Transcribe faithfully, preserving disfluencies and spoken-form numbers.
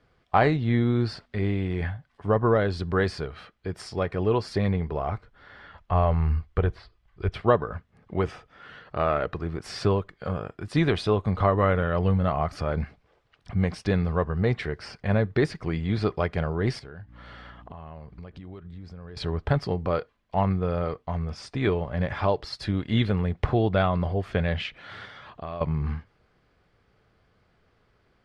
I use a rubberized abrasive. It's like a little sanding block, um, but it's it's rubber with, uh, I believe it's silic. Uh, it's either silicon carbide or alumina oxide mixed in the rubber matrix, and I basically use it like an eraser, uh, like you would use an eraser with pencil, but on the on the steel, and it helps to evenly pull down the whole finish. Um,